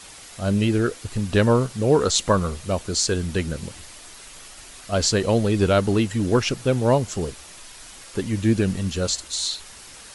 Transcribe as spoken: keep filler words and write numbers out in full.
I am neither a condemner nor a spurner, Malchus said indignantly. I say only that I believe you worship them wrongfully, that you do them injustice.